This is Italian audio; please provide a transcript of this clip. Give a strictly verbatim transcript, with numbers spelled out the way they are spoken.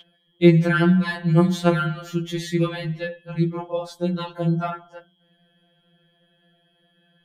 Entrambe non saranno successivamente riproposte dal cantante.